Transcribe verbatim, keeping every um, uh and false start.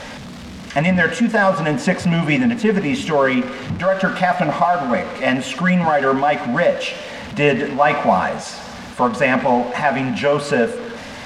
And in their two thousand six movie, The Nativity Story, director Catherine Hardwicke and screenwriter Mike Rich did likewise. For example, having Joseph